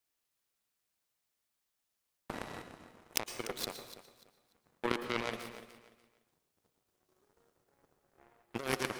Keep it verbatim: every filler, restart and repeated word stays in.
필요 없어. 우리 그만이 너에게